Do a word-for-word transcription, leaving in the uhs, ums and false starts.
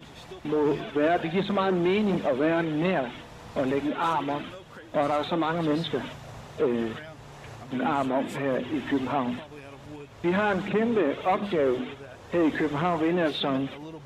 må være, det giver så meget mening at være nær og lægge en arm om, og der er så mange mennesker øh, en arm om her i København. Vi har en kæmpe opgave her i København ved indholdsæsonen,